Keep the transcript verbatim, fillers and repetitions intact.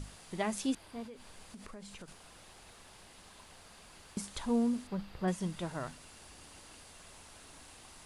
But as he said it, he pressed her. His tone was pleasant to her.